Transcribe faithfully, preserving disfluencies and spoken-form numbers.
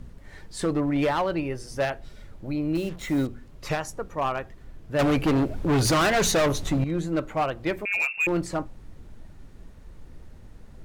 So the reality is that we need to test the product, then we can resign ourselves to using the product differently, doing something